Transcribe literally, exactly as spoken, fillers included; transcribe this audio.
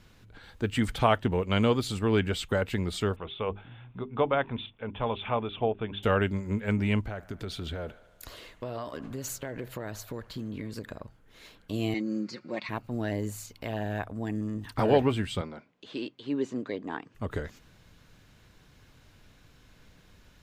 that you've talked about, and I know this is really just scratching the surface. So go, go back and, and tell us how this whole thing started and, and the impact that this has had. Well, this started for us fourteen years ago. And what happened was uh, when... How our, old was your son then? He, he was in grade nine. Okay.